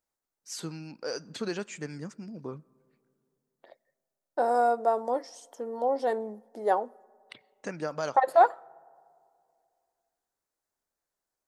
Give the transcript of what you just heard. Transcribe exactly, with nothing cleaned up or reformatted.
Ce... m- euh, toi déjà, tu l'aimes bien ce moment ou pas? Euh, bah moi justement j'aime bien. T'aimes bien? Bah alors, Pas toi?